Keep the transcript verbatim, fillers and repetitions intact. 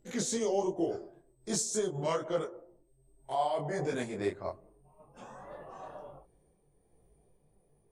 किसी और को इससे बढ़कर आबिद नहीं देखा।